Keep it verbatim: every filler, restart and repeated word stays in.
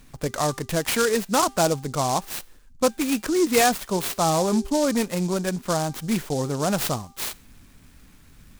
Gothic architecture is not that of the Goths, but the ecclesiastical style employed in England and France before the Renaissance.